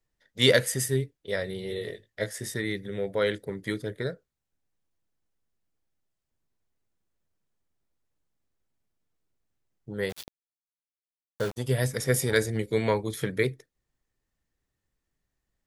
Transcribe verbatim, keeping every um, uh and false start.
دي اكسسوري يعني، اكسسوري للموبايل كمبيوتر كده. ماشي. طب دي جهاز اساسي لازم يكون موجود في البيت؟